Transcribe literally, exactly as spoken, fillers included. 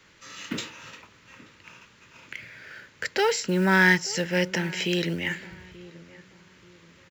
кто снимается в этом фильме